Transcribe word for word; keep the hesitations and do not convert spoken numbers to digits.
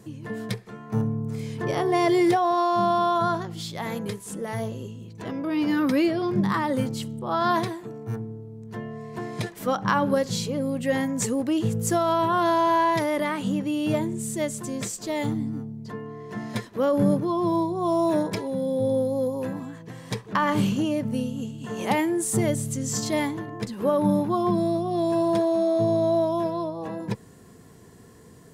Yeah, let love shine its light and bring a real knowledge forth for our children to be taught. I hear the ancestors chant. Whoa, whoa, whoa, whoa. I hear the ancestors chant. Whoa, whoa, whoa.